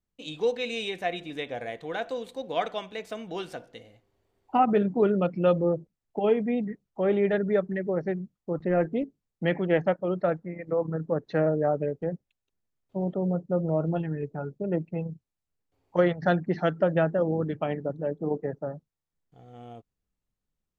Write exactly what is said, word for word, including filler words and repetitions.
Ego के लिए ये सारी चीजें कर रहा है, थोड़ा तो उसको गॉड कॉम्प्लेक्स हम बोल सकते हैं। हाँ बिल्कुल, मतलब कोई भी कोई लीडर भी अपने को ऐसे सोचेगा कि मैं कुछ ऐसा करूँ ताकि लोग मेरे को अच्छा याद रखें। तो तो मतलब नॉर्मल है मेरे ख्याल से, लेकिन कोई इंसान किस हद तक जाता है वो डिफाइन करता है कि वो कैसा है। हाँ,